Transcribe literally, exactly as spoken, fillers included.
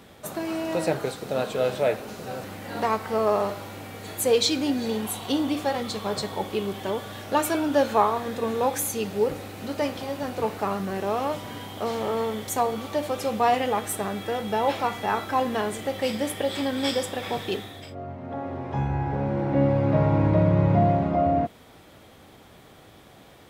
Toți am crescut în același rai. Dacă ți-a ieșit din minți, indiferent ce face copilul tău, lasă-l undeva, într-un loc sigur, du-te, închide-te într-o cameră sau du-te, fă-ți o baie relaxantă, bea o cafea, calmează-te, că e despre tine, nu e despre copil.